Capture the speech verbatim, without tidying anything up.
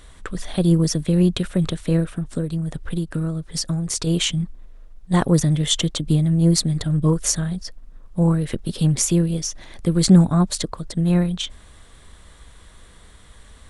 with Hetty was a very different affair from flirting with a pretty girl of his own station. That was understood to be an amusement on both sides, or if it became serious, there was no obstacle to marriage.